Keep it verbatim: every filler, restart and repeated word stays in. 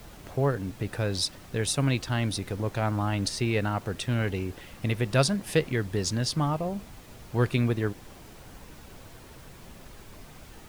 important, because there's so many times you could look online, see an opportunity, and if it doesn't fit your business model, working with your